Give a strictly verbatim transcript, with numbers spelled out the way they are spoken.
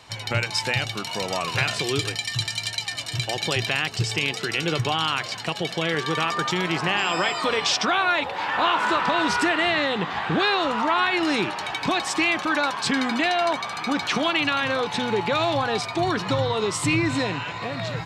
Credit Stanford for a lot of that. Absolutely. Ball played back to Stanford, into the box. A couple players with opportunities now. Right-footed strike, off the post and in. Will Riley puts Stanford up two nil with twenty-nine oh two to go on his fourth goal of the season.